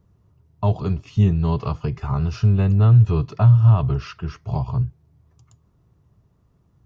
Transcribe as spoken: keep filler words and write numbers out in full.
Auch in vielen nordafrikanischen Ländern wird Arabisch gesprochen.